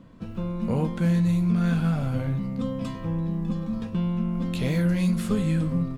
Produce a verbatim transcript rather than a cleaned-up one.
opening my heart, caring for you.